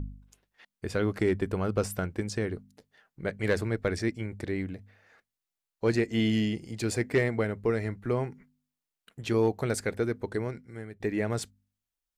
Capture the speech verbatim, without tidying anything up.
Es algo que te tomas bastante en serio. Me- Mira, eso me parece increíble. Oye, y, y yo sé que, bueno, por ejemplo, yo con las cartas de Pokémon me metería más